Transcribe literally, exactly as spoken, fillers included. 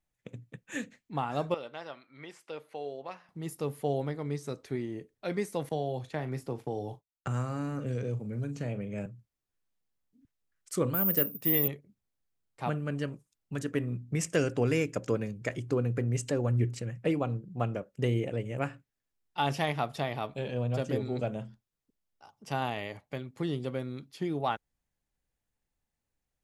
หมาระเบิดน่าจะมิสเตอร์โฟป่ะมิสเตอร์โฟไม่ก็มิสเตอร์ทรีเอ้ยมิสเตอร์โฟใช่มิสเตอร์โฟอ่าเออเออผมไม่มั่นใจเหมือนกันส่วนมากมันจะที่ครับมันมันจะมันจะเป็นมิสเตอร์ตัวเลขกับตัวหนึ่งกับอีกตัวหนึ่งเป็นมิสเตอร์วันหยุดใช่ไหมไอ้ยวันวันแบบเดย์อะไรเงี้ยป่ะอ่าใช่ครับใช่ครับเออเออมันมักจะอจะเป็นยู่คู่กันนะใช่เป็นผู้หญิงจะเป็นชื่อวัน